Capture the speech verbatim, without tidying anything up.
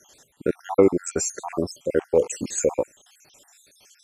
The clothes were scarred by what he saw.